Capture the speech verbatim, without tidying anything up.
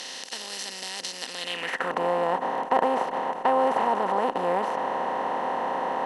always imagined that my name was Cordelia. At least, I always have of late years.